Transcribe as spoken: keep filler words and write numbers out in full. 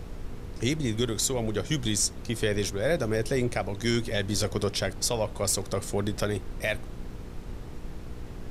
A hibrid görög szó amúgy a hybris kifejezésből ered, amelyet leginkább a gőg, elbizakodottság szavakkal szoktak fordítani. Er